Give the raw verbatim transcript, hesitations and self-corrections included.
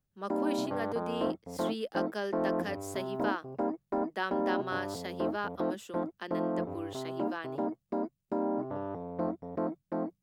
ꯃꯈꯣꯏꯁꯤꯡ ꯑꯗꯨꯗꯤ ꯁ꯭ꯔꯤ ꯑꯀꯜ ꯇꯈꯠ ꯁꯥꯍꯤꯕ, ꯗꯝꯗꯃꯥ ꯁꯥꯍꯤꯕ ꯑꯃꯁꯨꯡ ꯑꯅꯟꯗꯄꯨꯔ ꯁꯥꯍꯤꯕꯅꯤ꯫